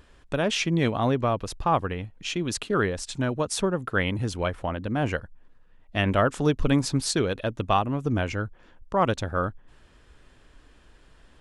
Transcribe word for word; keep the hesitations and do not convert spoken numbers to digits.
But as she knew Ali Baba's poverty, she was curious to know what sort of grain his wife wanted to measure, and artfully putting some suet at the bottom of the measure, brought it to her,